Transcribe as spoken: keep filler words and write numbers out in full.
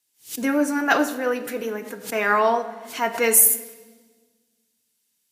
There was one that was really pretty, like the barrel had this